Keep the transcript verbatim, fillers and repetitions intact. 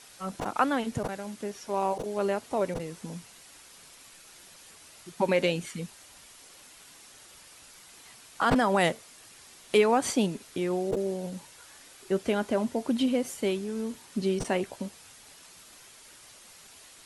Ah, tá. Ah, não, então era um pessoal aleatório mesmo. O palmeirense. Ah, não, é. Eu, assim, eu. Eu tenho até um pouco de receio de sair com